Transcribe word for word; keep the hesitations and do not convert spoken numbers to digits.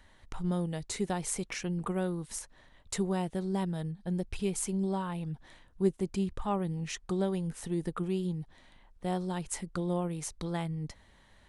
Pomona, to thy citron groves, to where the lemon and the piercing lime, with the deep orange glowing through the green, their lighter glories blend.